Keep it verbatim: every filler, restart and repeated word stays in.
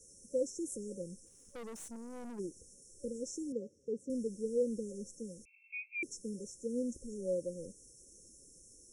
First she saw them. They were small and weak, but as she looked, they seemed to grow and gather strength. Each gained a strange power over her.